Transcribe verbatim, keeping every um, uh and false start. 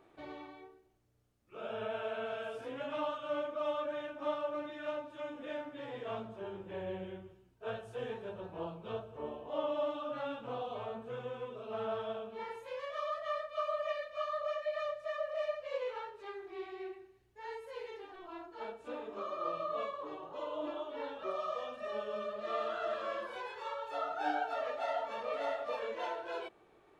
Blessing and honor, glory and power be unto him, be unto him, that sitteth upon the throne, and unto the Lamb. Blessing and honor, glory and power be unto him, be unto him, that sitteth upon the throne, and unto the Lamb.